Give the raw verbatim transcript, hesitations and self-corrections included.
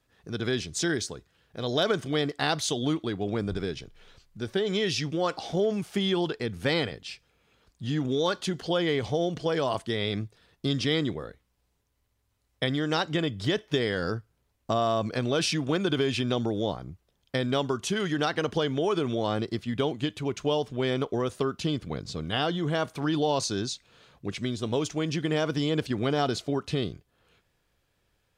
in the division. Seriously. An eleventh win absolutely will win the division. The thing is, you want home field advantage. You want to play a home playoff game in January. And you're not going to get there um, unless you win the division, number one. And number two, you're not going to play more than one if you don't get to a twelfth win or a thirteenth win. So now you have three losses, which means the most wins you can have at the end if you win out is fourteen.